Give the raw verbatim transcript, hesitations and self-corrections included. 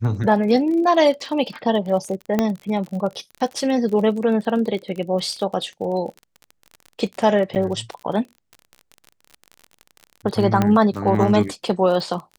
나는 옛날에 처음에 기타를 배웠을 때는 그냥 뭔가 기타 치면서 노래 부르는 사람들이 되게 멋있어 가지고 기타를 배우고 음. 싶었거든. 그리고 되게 음 낭만 있고 낭만적이 로맨틱해 보여서.